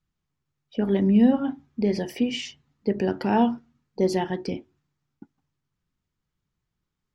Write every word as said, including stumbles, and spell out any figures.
Sur les murs, des affiches, des placards, des arrêtés.